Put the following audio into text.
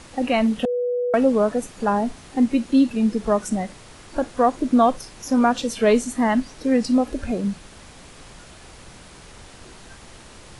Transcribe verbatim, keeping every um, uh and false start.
Again the royal workers fly and beat deeply into Brok's neck, but Brok did not so much as raise his hand to rid him of the pain.